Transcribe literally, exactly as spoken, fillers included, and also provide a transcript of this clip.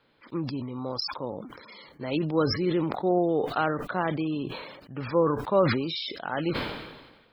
mjini Moscow. Naibu Waziri Mkuu Arkady Dvorkovich ali